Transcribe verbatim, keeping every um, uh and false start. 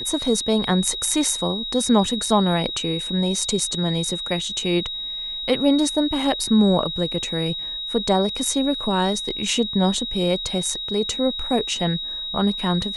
of his being unsuccessful does not exonerate you from these testimonies of gratitude. It renders them perhaps more obligatory, for delicacy requires that you should not appear tacitly to reproach him on account of